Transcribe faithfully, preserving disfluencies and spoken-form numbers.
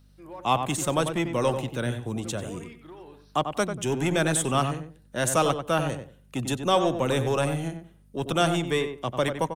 आपकी समझ भी बड़ों की तरह होनी चाहिए। अब तक जो भी मैंने सुना है, ऐसा लगता है कि जितना वो बड़े हो रहे हैं उतना ही वे अपरिपक्व